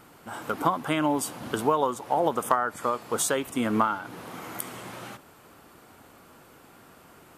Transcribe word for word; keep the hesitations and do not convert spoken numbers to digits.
the pump panels as well as all of the fire truck with safety in mind.